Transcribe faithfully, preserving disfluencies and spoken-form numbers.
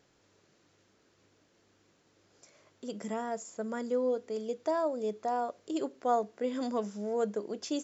игра самолеты летал летал и упал прямо в воду учись